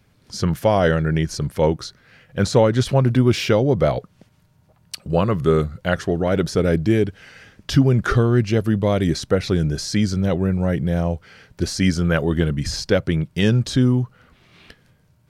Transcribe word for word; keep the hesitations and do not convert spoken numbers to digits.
some fire underneath some folks. And so I just wanted to do a show about one of the actual write-ups that I did to encourage everybody, especially in this season that we're in right now, the season that we're going to be stepping into.